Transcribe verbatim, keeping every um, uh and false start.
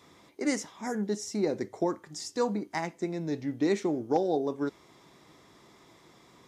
It is hard to see how the court could still be acting in the judicial role of